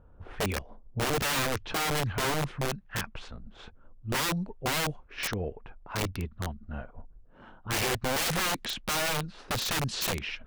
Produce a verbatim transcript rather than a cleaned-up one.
Feel whether you're returning home from an absence, long or short, I did not know. I had never experienced the sensation